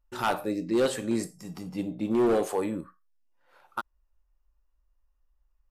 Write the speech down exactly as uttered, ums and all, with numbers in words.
heart, they, they just released the, the, the new one for you.